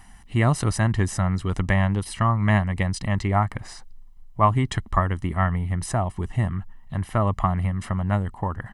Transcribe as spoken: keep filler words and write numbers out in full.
He also sent his sons with a band of strong men against Antiochus, while he took part of the army himself with him, and fell upon him from another quarter.